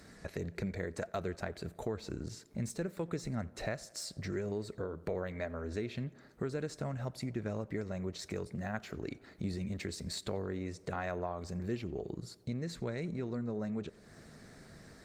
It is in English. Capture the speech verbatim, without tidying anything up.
method compared to other types of courses. Instead of focusing on tests, drills, or boring memorization, Rosetta Stone helps you develop your language skills naturally, using interesting stories, dialogues, and visuals. In this way, you'll learn the language